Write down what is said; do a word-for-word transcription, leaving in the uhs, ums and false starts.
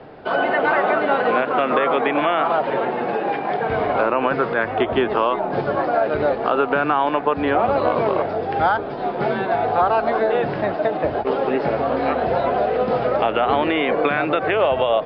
National day को दिनमा हेरौँ है त त्यहाँ के के छ। आज बिहान आउनु पर्ने हो। आज आउने प्लान त थियो, अब